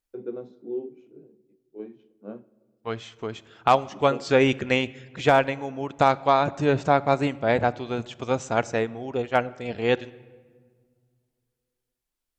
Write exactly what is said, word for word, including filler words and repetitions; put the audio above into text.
setenta clubes e depois, não é? Pois, pois. Há uns quantos aí que, nem, que já nem o muro está quase, está quase em pé, está tudo a despedaçar-se, é muro, já não tem rede.